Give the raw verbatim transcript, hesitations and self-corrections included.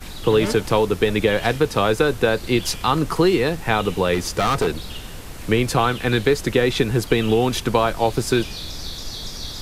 Police have told the Bendigo Advertiser that it's unclear how the blaze started. Meantime, an investigation has been launched by officers